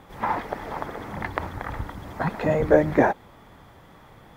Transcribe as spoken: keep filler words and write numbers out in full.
I can't even get